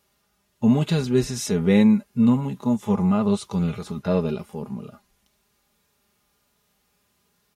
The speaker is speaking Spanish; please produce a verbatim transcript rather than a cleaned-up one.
o muchas veces se ven no muy conformados con el resultado de la fórmula.